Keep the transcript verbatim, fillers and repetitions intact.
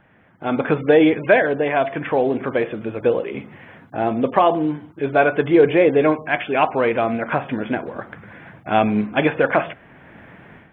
um, because they there they have control and pervasive visibility. Um, the problem is that at the D O J, they don't actually operate on their customer's network. Um, I guess their customer